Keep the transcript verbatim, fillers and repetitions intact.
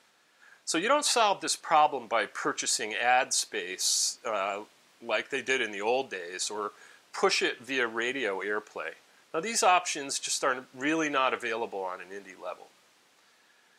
So you don't solve this problem by purchasing ad space uh, like they did in the old days, or push it via radio airplay. Now these options just are really not available on an indie level.